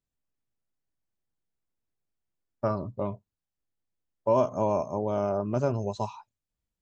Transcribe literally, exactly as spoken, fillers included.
فاهمك اه. هو هو هو مثلا هو صح.